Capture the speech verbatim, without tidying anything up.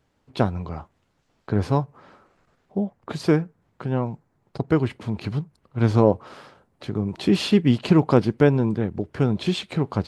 쉽지 않은 거야. 그래서 어 글쎄 그냥 더 빼고 싶은 기분? 그래서 지금 칠십이 킬로그램까지 뺐는데 목표는 칠십 킬로그램까지